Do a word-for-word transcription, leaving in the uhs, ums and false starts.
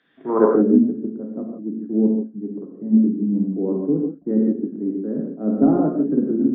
reprezintă circa șaptezeci și opt la sută din importuri, ceea ce se trece. Dar acest reprezintă